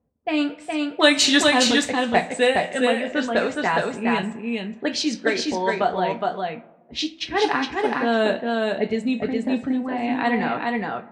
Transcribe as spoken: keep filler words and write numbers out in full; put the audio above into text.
Thanks, thanks. Like she just, like, kind, she of, just kind of expects it, expects and like it's just so, so sassy, and, and like she's grateful, like, she's grateful but like, but like she kind of acts kind of acts like a, a Disney, a Disney princess way. I don't know, I don't know.